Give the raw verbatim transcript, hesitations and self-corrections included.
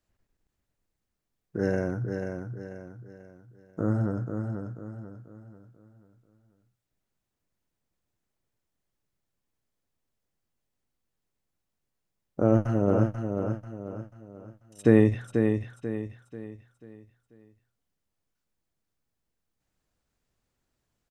É, é, é, é. Aham, aham, aham, aham. Aham, aham, aham. Sim, sim, sim, sim, sim, sim.